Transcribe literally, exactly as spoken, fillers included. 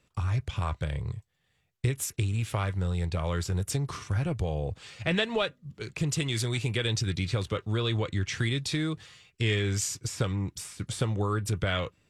eye-popping. It's eighty-five million dollars, and it's incredible. And then what continues, and we can get into the details, but really what you're treated to is some some words about